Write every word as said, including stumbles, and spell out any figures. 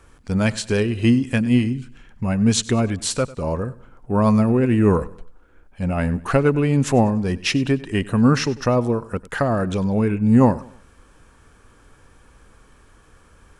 The next day, he and Eve, my misguided stepdaughter, were on their way to Europe, and I am credibly informed they cheated a commercial traveler at cards on the way to New York.